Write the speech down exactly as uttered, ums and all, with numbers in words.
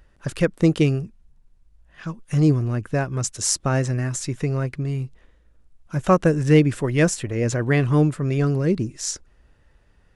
I've kept thinking how anyone like that must despise a nasty thing like me. I thought that the day before yesterday as I ran home from the young ladies.